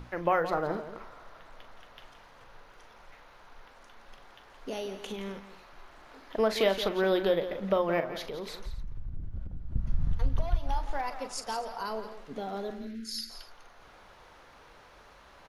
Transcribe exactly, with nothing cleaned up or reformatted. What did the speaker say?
And bars on it. Yeah, you can't. Unless you have some really good bow and arrow skills. I'm going up where I could scout out the other ones.